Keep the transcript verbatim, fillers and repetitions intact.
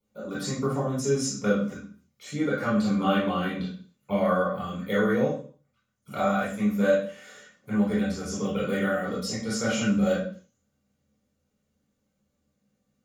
uh, lip sync performances. The, the few that come to my mind are um, Ariel. Uh, I think that, and we'll get into this a little bit later in our lip sync discussion, but